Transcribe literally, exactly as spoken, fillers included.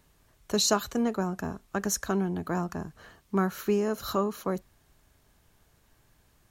Tá Seachtain na Gaeilge agus Conradh na Gaeilge mar phríomh chomhphoirt